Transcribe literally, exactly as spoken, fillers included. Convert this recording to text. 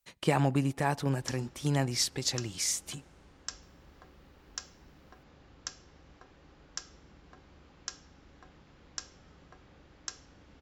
che ha mobilitato una trentina di specialisti.